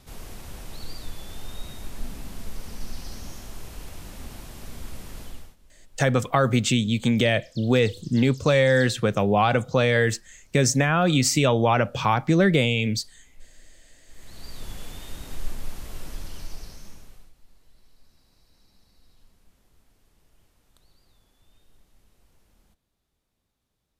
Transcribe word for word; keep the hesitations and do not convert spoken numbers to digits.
type of R P G you can get with new players, with a lot of players, because now you see a lot of popular games